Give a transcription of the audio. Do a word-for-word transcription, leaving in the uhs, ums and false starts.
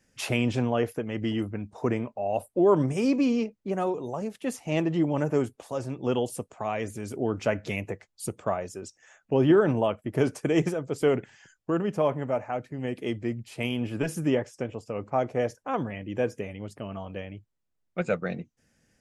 change in life that maybe you've been putting off, or maybe, you know, life just handed you one of those pleasant little surprises or gigantic surprises. Well, you're in luck, because today's episode, we're going to be talking about how to make a big change. This is the Existential Stoic Podcast. I'm Randy. That's Danny. What's going on, Danny? What's up, Randy?